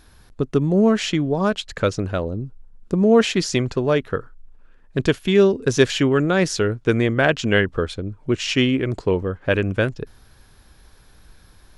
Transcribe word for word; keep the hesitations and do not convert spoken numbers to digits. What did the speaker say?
But the more she watched Cousin Helen, the more she seemed to like her, and to feel as if she were nicer than the imaginary person which she and Clover had invented.